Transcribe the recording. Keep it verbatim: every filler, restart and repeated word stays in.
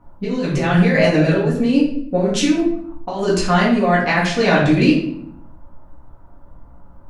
You live down here in the middle with me, won't you? All the time you aren't actually on duty?